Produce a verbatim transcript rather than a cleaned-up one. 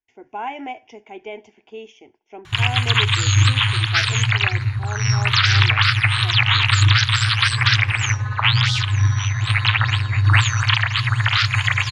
for biometric identification from palm images taken by infrared handheld cameras.